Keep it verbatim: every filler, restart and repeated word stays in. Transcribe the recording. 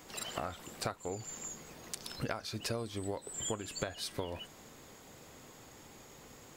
uh, tackle, it actually tells you what, what it's best for.